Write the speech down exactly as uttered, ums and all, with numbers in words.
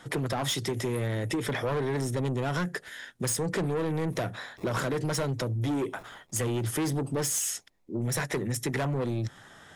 ممكن ما تعرفش ت- ت- تقفل حوار الريلز ده من دماغك. بس ممكن نقول ان انت لو خليت مثلا تطبيق زي الفيسبوك بس، ومسحت الانستجرام